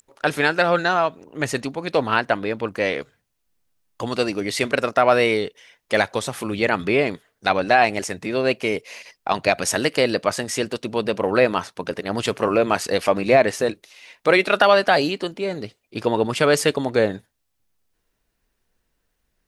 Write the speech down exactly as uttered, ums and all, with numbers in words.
Al final de la jornada me sentí un poquito mal también porque, como te digo, yo siempre trataba de que las cosas fluyeran bien, la verdad, en el sentido de que, aunque a pesar de que le pasen ciertos tipos de problemas, porque tenía muchos problemas eh, familiares él, pero yo trataba de estar ahí, ¿tú entiendes? Y como que muchas veces como que